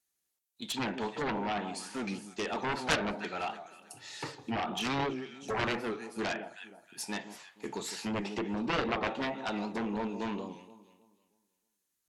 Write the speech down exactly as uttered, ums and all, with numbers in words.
いちねんとうとうの前に過ぎて、あ、このスタイルになってから今じゅうごかげつぐらいですね、結構進んできてるので、まあ、ね、あのどんどんどんどん